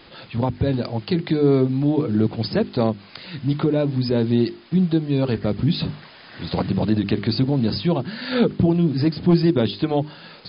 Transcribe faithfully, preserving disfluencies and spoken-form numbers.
Je vous rappelle en quelques mots le concept. Nicolas, vous avez une demi-heure et pas plus. Vous aurez débordé de quelques secondes, bien sûr, pour nous exposer bah, justement